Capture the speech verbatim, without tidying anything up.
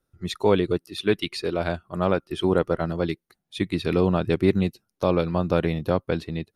Mis koolikotis lödiks ei lähe, on alati suurepärane valik. Sügisel õunad ja pirnid, talvel mandariinid ja apelsinid.